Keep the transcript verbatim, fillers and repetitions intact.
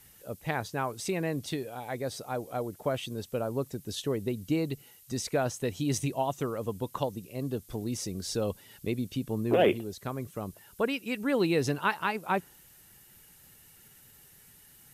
uh, passed. Now, C N N, too, I guess I, I would question this, but I looked at the story. They did discuss that he is the author of a book called The End of Policing, so maybe people knew right. where he was coming from. But it, it really is, and I... I, I